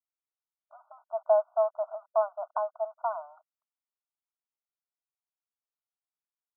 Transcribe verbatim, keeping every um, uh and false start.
This is the best circuit responder I can find.